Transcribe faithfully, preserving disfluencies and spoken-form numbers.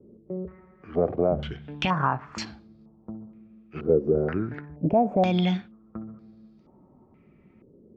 غرافة. carafe. غزال. gazelle.